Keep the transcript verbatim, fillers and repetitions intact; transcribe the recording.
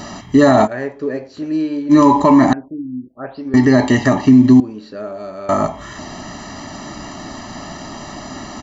Yeah, I have to actually, you know, call my auntie, ask him whether I can help him do his uh